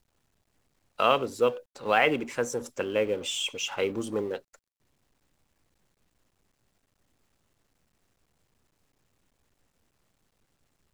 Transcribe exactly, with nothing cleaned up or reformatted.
اه بالظبط، هو عادي بيتخزن في التلاجة، مش مش هيبوظ منك.